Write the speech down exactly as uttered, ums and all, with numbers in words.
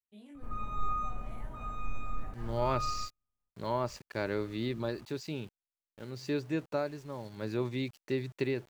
Nossa, nossa, cara, eu vi, mas, tipo assim, eu não sei os detalhes não, mas eu vi que teve treta.